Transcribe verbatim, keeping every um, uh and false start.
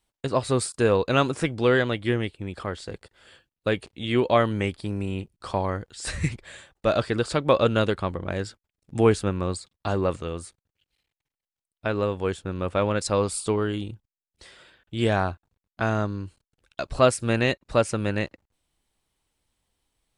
It's also still, and I'm it's like blurry. I'm like, you're making me car sick. Like you are making me car sick. But okay, let's talk about another compromise. Voice memos. I love those. I love a voice memo. If I want to tell a story, yeah. Um, a plus minute, plus a minute.